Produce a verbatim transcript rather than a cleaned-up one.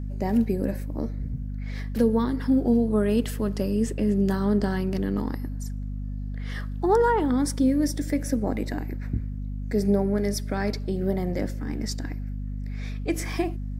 them beautiful. The one who overate for days is now dying in annoyance. All I ask you is to fix a body type, because no one is bright even in their finest type. It's heck